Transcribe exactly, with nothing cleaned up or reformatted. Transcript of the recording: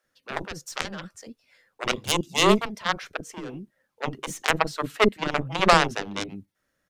ich glaube, ist zweiundachtzig. Und er geht jeden Tag spazieren und ist einfach so fit, wie er noch nie war in seinem Leben.